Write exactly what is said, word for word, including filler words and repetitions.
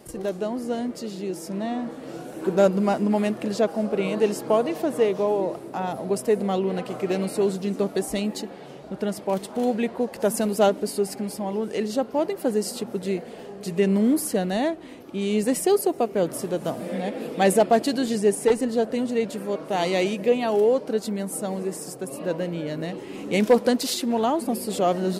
Cidadãos antes disso, né? No momento que eles já compreendem, eles podem fazer igual, a, eu gostei de uma aluna aqui que denunciou o uso de entorpecente no transporte público, que está sendo usado por pessoas que não são alunos, eles já podem fazer esse tipo de, de denúncia, né? E exercer o seu papel de cidadão, né? Mas a partir dos dezesseis ele já tem o direito de votar e aí ganha outra dimensão o exercício da cidadania, né? E é importante estimular os nossos jovens